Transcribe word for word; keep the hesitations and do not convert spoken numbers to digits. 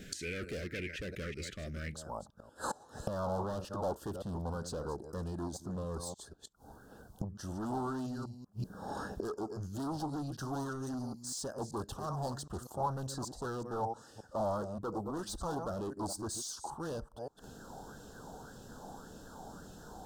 I said, okay, I got to check out this Tom Hanks one. And I watched about fifteen minutes of it, and it is the most dreary, visually dreary. The Tom Hanks performance is terrible, uh, but the worst part about it is the script